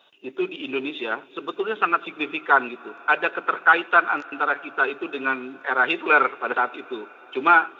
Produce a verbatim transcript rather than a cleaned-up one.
itu di Indonesia sebetulnya sangat signifikan gitu. Ada keterkaitan antara kita itu dengan era Hitler pada saat itu. Cuma